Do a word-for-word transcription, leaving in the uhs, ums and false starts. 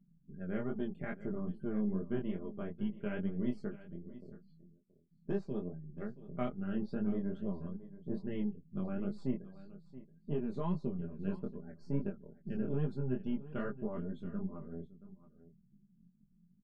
have ever been captured on film or video by deep-diving research vehicles. This little angler, about nine centimeters long, is named Melanocetus. It is also known as the black sea devil, and it lives in the deep, dark waters of the Monterey.